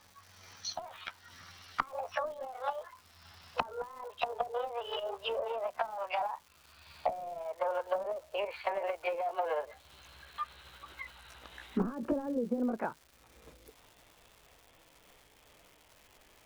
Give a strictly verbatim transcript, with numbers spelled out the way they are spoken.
aan soo yeernay dhammaan kambaniyada iyo N G O-yada ka howlgala dowlad goboleedka Hirshabelle deegaamadooda. maxaad kala hadlayseen marka?